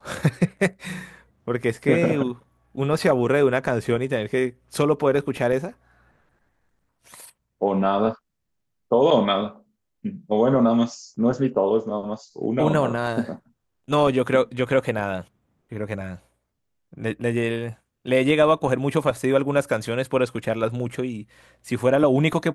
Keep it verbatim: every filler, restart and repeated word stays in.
Porque es que u- uno se aburre de una canción y tener que solo poder escuchar esa. O nada, todo o nada. O bueno, nada más, no es ni todo, es nada más una o Una o nada. nada. No, yo creo, yo creo que nada. Yo creo que nada. Le, le- le he llegado a coger mucho fastidio a algunas canciones por escucharlas mucho y si fuera lo único que